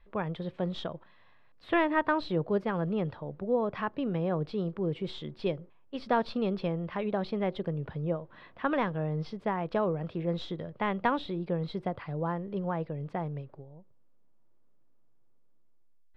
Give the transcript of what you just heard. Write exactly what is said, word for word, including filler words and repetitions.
不然就是分手。虽然他当时有过这样的念头，不过他并没有进一步的去实践。一直到七年前他遇到现在这个女朋友，他们两个人是在交友软体认识的，但当时一个人是在台湾，另外一个人在美国。